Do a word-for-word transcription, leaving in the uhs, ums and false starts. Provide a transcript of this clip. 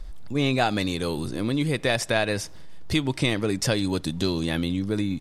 we ain't got many of those. And when you hit that status, people can't really tell you what to do. I mean, you really